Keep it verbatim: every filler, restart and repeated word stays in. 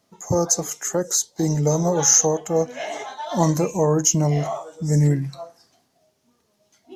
Reports of tracks being longer or shorter on the original vinyl.